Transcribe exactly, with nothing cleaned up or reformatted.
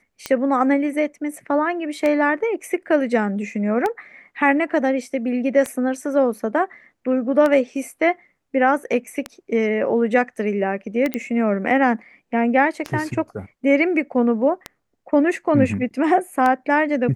İşte bunu analiz etmesi falan gibi şeylerde eksik kalacağını düşünüyorum. Her ne kadar işte bilgide sınırsız olsa da duyguda ve histe biraz eksik e, olacaktır illaki diye düşünüyorum. Eren, yani gerçekten çok Kesinlikle. derin bir konu bu. Konuş Hı konuş hı. bitmez, saatlerce de